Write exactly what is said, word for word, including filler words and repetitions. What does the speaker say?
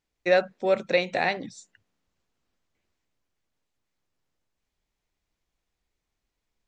por treinta años.